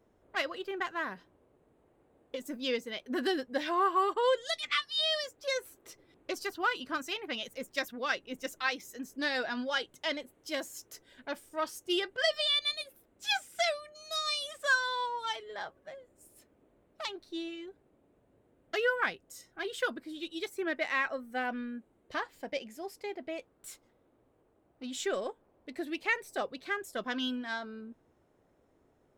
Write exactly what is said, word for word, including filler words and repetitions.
Right, what are you doing back there? It's a view, isn't it? The, the, the, oh, look at that view! It's just... It's just white. You can't see anything. It's, it's just white. It's just ice and snow and white. And it's just a frosty oblivion. And it's just so nice. Oh, I love this. Thank you. Are you all right? Are you sure? Because you, you just seem a bit out of um puff, a bit exhausted, a bit... Are you sure? Because we can stop. We can stop. I mean, um...